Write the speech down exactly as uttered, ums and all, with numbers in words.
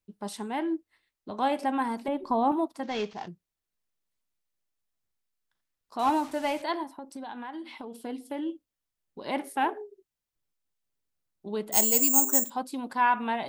البشاميل لغاية لما هتلاقي قوامه ابتدى يتقل. قوامه ابتدى يتقل هتحطي بقى ملح وفلفل وقرفة وتقلبي. ممكن تحطي مكعب مرق